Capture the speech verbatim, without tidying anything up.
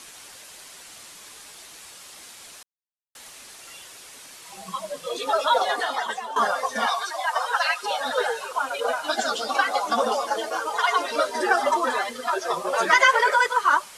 大家把这个座位坐好。